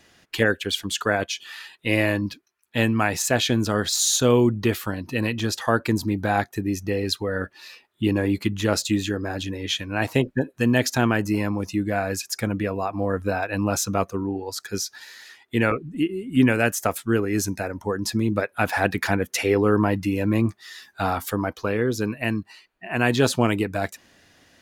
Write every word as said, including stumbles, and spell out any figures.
characters from scratch. And and my sessions are so different. And it just harkens me back to these days where, you know, you could just use your imagination. And I think that the next time I D M with you guys, it's going to be a lot more of that and less about the rules. Cause, you know, you know, that stuff really isn't that important to me, but I've had to kind of tailor my DMing uh, for my players. And, and, and I just want to get back to